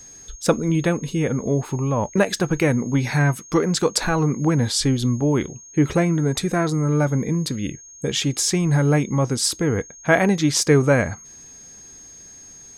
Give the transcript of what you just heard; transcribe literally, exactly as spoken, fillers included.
something you don't hear an awful lot. Next up again, we have Britain's Got Talent winner Susan Boyle, who claimed in a two thousand eleven interview that she'd seen her late mother's spirit. Her energy's still there.